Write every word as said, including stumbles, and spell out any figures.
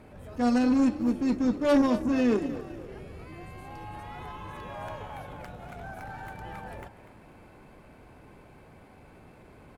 car la lutte ne fait que commencer.